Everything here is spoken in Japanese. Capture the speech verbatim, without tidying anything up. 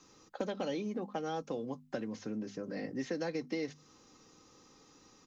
だからいいのかなと思ったりもするんですよね。実際投げて